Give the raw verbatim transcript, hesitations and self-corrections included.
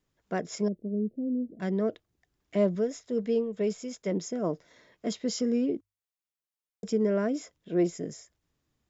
But Singaporean Chinese are not averse to being racist themselves, especially marginalised races.